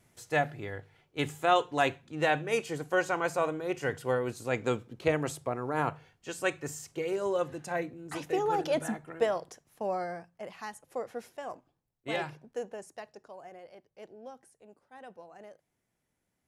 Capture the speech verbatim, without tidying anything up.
step here. It felt like that Matrix, the first time I saw the Matrix, where it was just like the camera spun around, just like the scale of the Titans. I feel like it's built for it has for for film. Like yeah. The the spectacle in it, it it looks incredible, and it